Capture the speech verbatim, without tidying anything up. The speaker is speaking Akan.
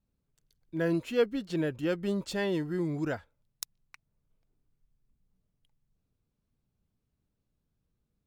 Nantwie bi gyina dua bi nkyɛn we nwura.